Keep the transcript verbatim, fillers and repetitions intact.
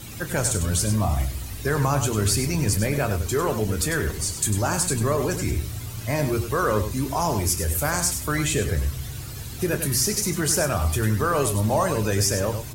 Their customers in mind. Their modular seating is made out of durable materials to last and grow with you. And with Burrow, you always get fast, free shipping. Get up to sixty percent off during Burrow's Memorial Day sale